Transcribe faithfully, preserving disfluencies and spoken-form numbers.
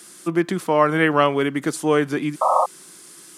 little bit too far, and then they run with it because Floyd's an easy